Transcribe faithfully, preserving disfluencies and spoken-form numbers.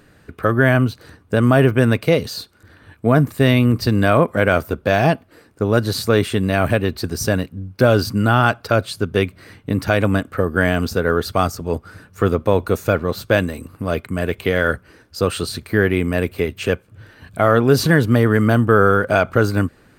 programs, that might have been the case. One thing to note right off the bat, the legislation now headed to the Senate does not touch the big entitlement programs that are responsible for the bulk of federal spending, like Medicare, Social Security, Medicaid, CHIP. Our listeners may remember uh, President